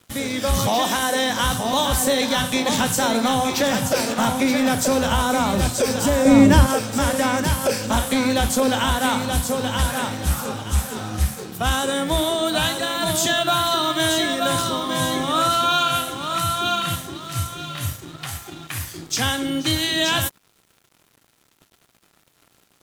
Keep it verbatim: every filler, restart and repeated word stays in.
خواهر عباس یقین خطرناک، عقیلة العرب زینب مدد، عقیلة العرب فرمود اگر چه با میل خود چندی از